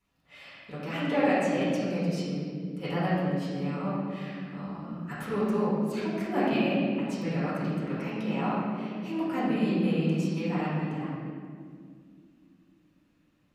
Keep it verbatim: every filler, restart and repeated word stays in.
이렇게 한결같이 애청해 주신 대단한 분이시네요. 어 앞으로도 상큼하게 아침을 열어 드리도록 할게요. 행복한 매일매일 되시길 바랍니다.